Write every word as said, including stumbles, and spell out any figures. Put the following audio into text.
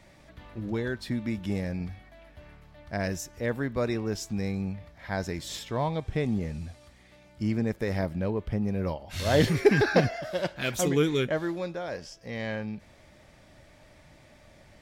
where to begin, as everybody listening has a strong opinion, even if they have no opinion at all, right? Absolutely. I mean, everyone does. And